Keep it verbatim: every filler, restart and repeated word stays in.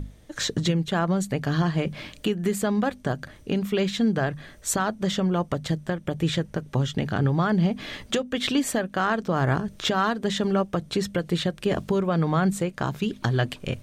Gym Chalmers ने कहा है कि दिसंबर तक इन्फ्लेशन दर सात दशमलव पचहत्तर प्रतिशत तक पहुंचने का अनुमान है, जो पिछली सरकार द्वारा चार दशमलव पच्चीस प्रतिशत के पूर्वानुमान से काफी अलग है।